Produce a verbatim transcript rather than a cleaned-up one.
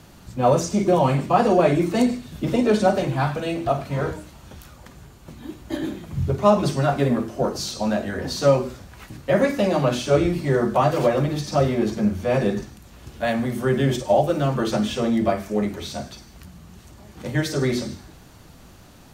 Now let's keep going. By the way, you think you think there's nothing happening up here? The problem is we're not getting reports on that area. So everything I'm going to show you here, by the way, let me just tell you, has been vetted, and we've reduced all the numbers I'm showing you by forty percent. And here's the reason.